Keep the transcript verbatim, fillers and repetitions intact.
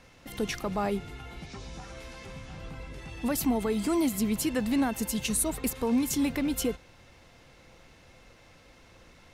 .бай. восьмого июня с девяти до двенадцати часов исполнительный комитет